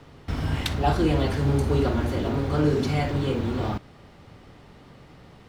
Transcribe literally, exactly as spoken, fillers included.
แล้วคือยังไงคือมึงคุยกับมันเสร็จแล้วมึงก็ลืมแช่ตู้เย็นนี้หรอ